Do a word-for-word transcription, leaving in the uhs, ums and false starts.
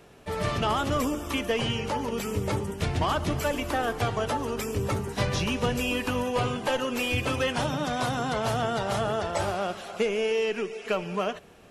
ನಾನು ಹುಟ್ಟಿದ ಈ ಊರು ಮಾತು ಕಲಿತ ತವರೂರು ಜೀವ ನೀಡು ಅಂದರು ನೀಡುವೆನಾ ಹೇ ರುಕ್ಕಮ್ಮ